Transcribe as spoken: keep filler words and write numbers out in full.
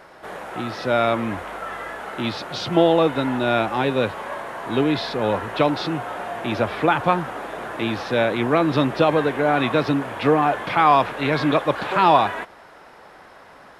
He's um, he's smaller than uh, either Lewis or Johnson. He's a flapper. He's uh, he runs on top of the ground. He doesn't drive power. He hasn't got the power.